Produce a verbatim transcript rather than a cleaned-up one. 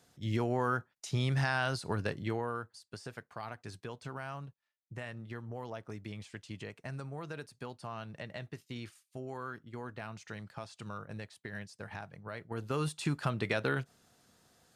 your team has or that your specific product is built around, then you're more likely being strategic. And the more that it's built on an empathy for your downstream customer and the experience they're having, right? Where those two come together,